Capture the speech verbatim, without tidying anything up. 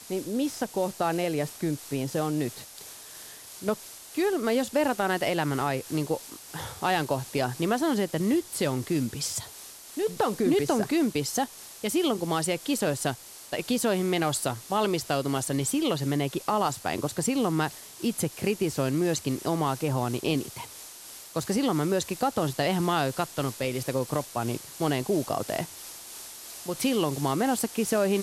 niin missä kohtaa neljästä kymppiin se on nyt? No kyllä, mä jos verrataan näitä elämän ai, niin kuin, ajankohtia, niin mä sanoisin, että nyt se on kympissä. Nyt on kympissä? Nyt on kympissä. Ja silloin kun mä oon siellä kisoissa, tai kisoihin menossa, valmistautumassa, niin silloin se meneekin alaspäin, koska silloin mä itse kritisoin myöskin omaa kehoani eniten. Koska silloin mä myöskin katon sitä, eihän mä ole kattonut peilistä koko kroppaani moneen kuukauteen. Mutta silloin kun mä oon menossa kisoihin,